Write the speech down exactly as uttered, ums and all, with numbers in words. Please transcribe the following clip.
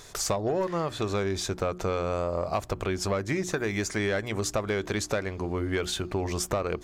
салона, все зависит от э, автопроизводителя. Если они выставляют рестайлинговую версию, то уже старая